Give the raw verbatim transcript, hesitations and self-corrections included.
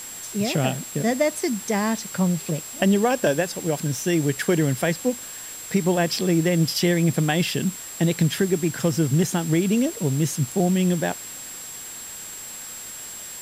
Yeah, that's right. Yeah. That, that's a data conflict. And you're right, though. That's what we often see with Twitter and Facebook. People actually then sharing information, and it can trigger because of misreading it or misinforming about